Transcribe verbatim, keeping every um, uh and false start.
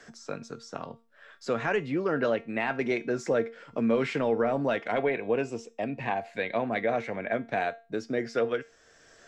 sense of self. So how did you learn to like navigate this like emotional realm? Like, I wait, what is this empath thing? Oh my gosh, I'm an empath. This makes so much